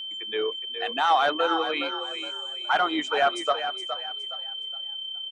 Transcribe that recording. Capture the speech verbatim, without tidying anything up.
you can do. And now I literally, I don't usually have stuff.